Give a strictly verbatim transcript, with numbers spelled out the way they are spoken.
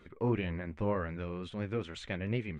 Odin and Thor and those, only those are Scandinavian